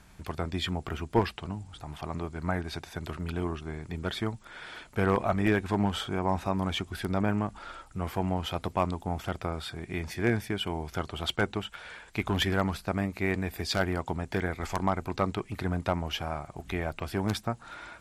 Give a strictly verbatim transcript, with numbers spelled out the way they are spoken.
importantísimo presuposto, non? Estamos falando de máis de setecentos mil euros de, de inversión, pero a medida que fomos avanzando na execución da mesma, nos fomos atopando con certas incidencias ou certos aspectos que consideramos tamén que é necesario acometer e reformar, e, por tanto, incrementamos a, o que é a actuación esta